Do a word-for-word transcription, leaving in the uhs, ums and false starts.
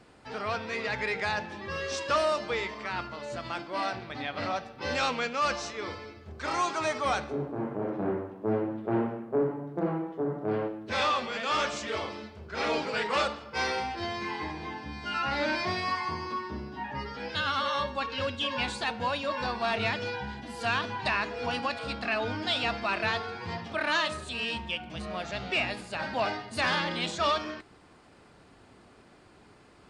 Тронный агрегат, чтобы капал самогон мне в рот днем и ночью, круглый год. Днем и ночью, круглый год. А вот люди между собою говорят, за такой вот хитроумный аппарат просидеть мы сможем без забот за решеткой.